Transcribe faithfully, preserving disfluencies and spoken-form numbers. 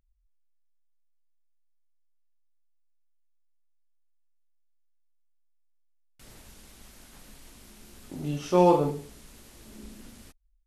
You show them.